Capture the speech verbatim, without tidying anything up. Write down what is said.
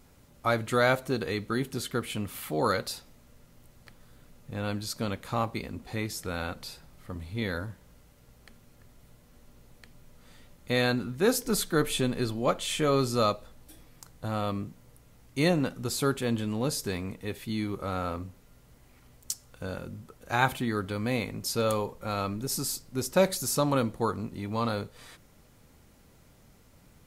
I've drafted a brief description for it, and I'm just going to copy and paste that from here. And this description is what shows up um, in the search engine listing if you um, uh, after your domain. So um, this is this text is somewhat important. You want to